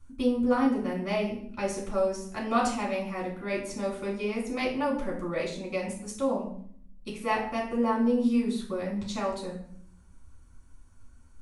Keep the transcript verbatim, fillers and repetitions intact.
Being blinder than they, I suppose, and not having had a great snow for years, made no preparation against the storm, except that the lambing ewes were in shelter.